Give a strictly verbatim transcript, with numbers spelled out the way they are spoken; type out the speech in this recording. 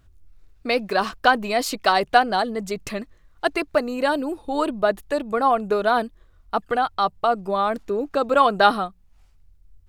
ਮੈਂ ਗ੍ਰਾਹਕਾਂ ਦੀਆਂ ਸ਼ਿਕਾਇਤਾਂ ਨਾਲ ਨਜਿੱਠਣ ਅਤੇ ਪਨੀਰਾਂ ਨੂੰ ਹੋਰ ਬਦਤਰ ਬਣਾਉਣ ਦੌਰਾਨ ਆਪਣਾ ਆਪਾ ਗੁਆਉਣ ਤੋਂ ਘਬਰਾਉਂਦਾ ਹਾਂ।